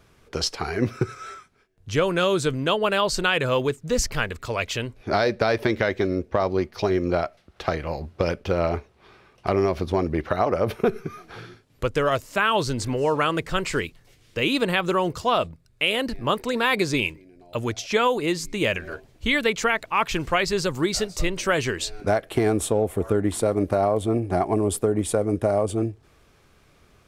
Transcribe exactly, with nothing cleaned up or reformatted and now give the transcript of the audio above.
this time. Joe knows of no one else in Idaho with this kind of collection. I, I think I can probably claim that title, but uh, I don't know if it's one to be proud of. But there are thousands more around the country. They even have their own club and monthly magazine, of which Joe is the editor. Here they track auction prices of recent tin treasures. That can sold for thirty-seven thousand dollars. That one was thirty-seven thousand dollars.